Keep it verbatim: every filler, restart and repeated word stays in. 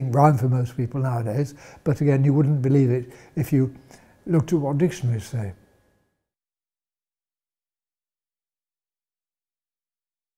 around for most people nowadays, but again, you wouldn't believe it if you looked at what dictionaries say.